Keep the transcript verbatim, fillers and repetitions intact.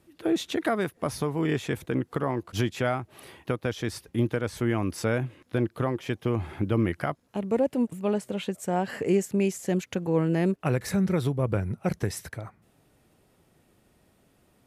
To jest ciekawe, wpasowuje się w ten krąg życia. To też jest interesujące. Ten krąg się tu domyka. Arboretum w Bolestroszycach jest miejscem szczególnym. Aleksandra Zuba-Ben, artystka.